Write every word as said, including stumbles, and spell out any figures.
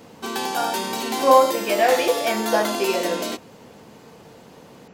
uh, grow together with and learn together with.